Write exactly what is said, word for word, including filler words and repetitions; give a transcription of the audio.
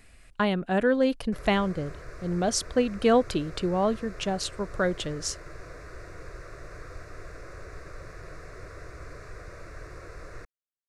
I am utterly confounded, and must plead guilty to all your just reproaches.